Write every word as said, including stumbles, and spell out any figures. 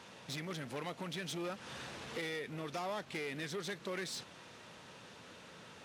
hicimos en forma concienzuda, eh, nos daba que en esos sectores